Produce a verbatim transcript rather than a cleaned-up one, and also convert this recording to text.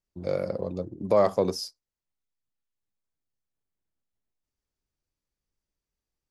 ولا ولا ضايع خالص؟